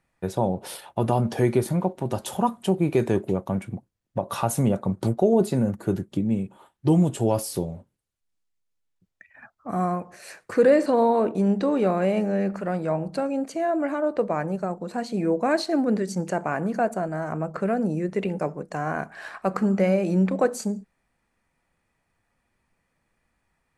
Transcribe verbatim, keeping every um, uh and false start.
그래서 아, 난 되게 생각보다 철학적이게 되고 약간 좀 막 가슴이 약간 무거워지는 그 느낌이 너무 좋았어. 아, 그래서 인도 여행을 그런 영적인 체험을 하러도 많이 가고 사실 요가 하시는 분들 진짜 많이 가잖아. 아마 그런 이유들인가 보다. 아, 근데 인도가 진